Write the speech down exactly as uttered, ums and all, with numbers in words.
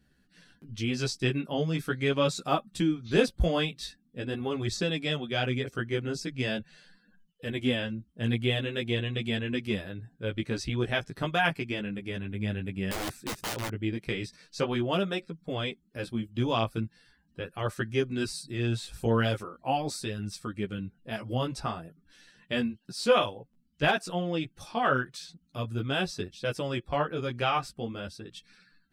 Jesus didn't only forgive us up to this point, and then when we sin again, we got to get forgiveness again and again and again and again and again and again, uh, because he would have to come back again and again and again and again if, if that were to be the case. So we want to make the point, as we do often, that our forgiveness is forever. All sins forgiven at one time. And so that's only part of the message. That's only part of the gospel message.